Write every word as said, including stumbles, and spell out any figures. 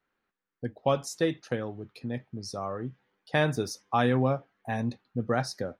The Quad State Trail would connect Missouri, Kansas, Iowa, and Nebraska.